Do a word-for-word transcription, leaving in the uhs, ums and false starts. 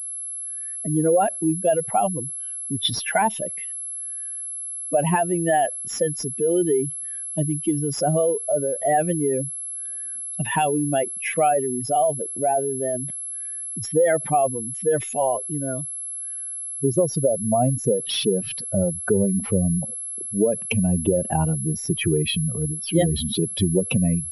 And you know what? We've got a problem, which is traffic. But having that sensibility, I think, gives us a whole other avenue of how we might try to resolve it rather than it's their problem, it's their fault, you know. There's also that mindset shift of going from what can I get out of this situation or this yep. relationship to what can I